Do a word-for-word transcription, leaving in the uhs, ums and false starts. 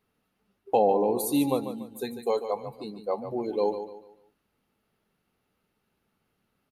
何老師們現正在感田感會路